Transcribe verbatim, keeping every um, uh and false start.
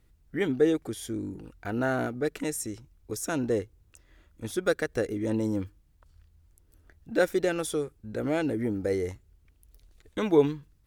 Wim bɛyɛ kusuu anaa bɛkɛse osiane dɛ nsu bɛkata ewia n'enyim. Da fida no so dɛmara na wim bɛyɛ. Mbom